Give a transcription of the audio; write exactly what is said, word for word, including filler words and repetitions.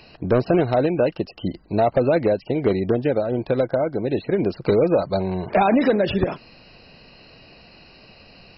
Don sanin halin da ake ciki na fa zagaya cikin gari don jin ra'ayin talakawa game da shirin da suka yi wa zaben. A ni kan na shirya.